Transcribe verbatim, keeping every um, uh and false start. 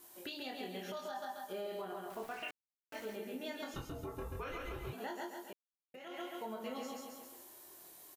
piña tiene rosas, eh, bueno, copa tiene pimientos, pero como tenemos